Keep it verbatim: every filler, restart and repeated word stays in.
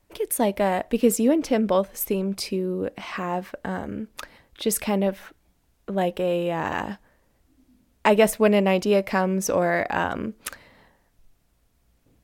I think it's like a, because you and Tim both seem to have um, just kind of like a, uh, I guess when an idea comes or um,